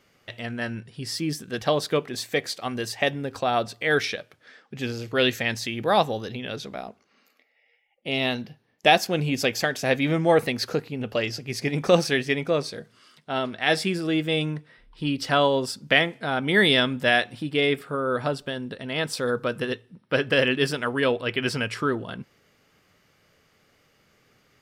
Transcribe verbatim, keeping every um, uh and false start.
and then he sees that the telescope is fixed on this Head in the Clouds airship, which is this really fancy brothel that he knows about. And that's when he's like starts to have even more things clicking into place. Like he's getting closer, he's getting closer. Um, as he's leaving, he tells Bang, uh, Miriam that he gave her husband an answer, but that it, but that it isn't a real, like it isn't a true one.